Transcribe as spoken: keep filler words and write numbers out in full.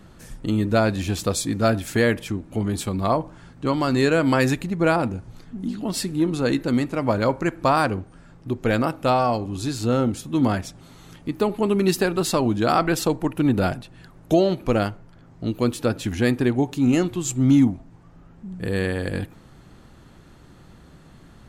em idade, gestação, idade fértil convencional de uma maneira mais equilibrada. E conseguimos aí também trabalhar o preparo do pré-natal, dos exames e tudo mais. Então, quando o Ministério da Saúde abre essa oportunidade, compra um quantitativo, já entregou quinhentos mil é,